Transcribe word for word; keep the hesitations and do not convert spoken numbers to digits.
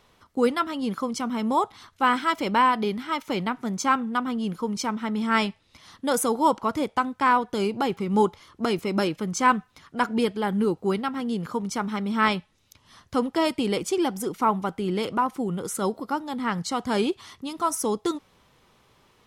cuối năm hai nghìn không trăm hai mươi mốt và hai phẩy ba đến hai phẩy năm phần trăm năm hai nghìn không trăm hai mươi hai. Nợ xấu gộp có thể tăng cao tới bảy phẩy một đến bảy phẩy bảy phần trăm, đặc biệt là nửa cuối năm hai nghìn không trăm hai mươi hai. Thống kê tỷ lệ trích lập dự phòng và tỷ lệ bao phủ nợ xấu của các ngân hàng cho thấy những con số tương